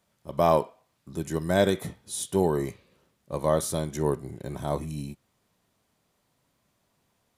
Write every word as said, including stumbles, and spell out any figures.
about the dramatic story of our son Jordan and how he